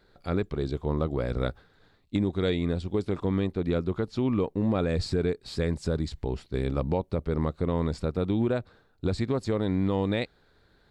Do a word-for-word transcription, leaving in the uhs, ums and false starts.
alle prese con la guerra in Ucraina. Su questo è il commento di Aldo Cazzullo, un malessere senza risposte. La botta per Macron è stata dura, la situazione non è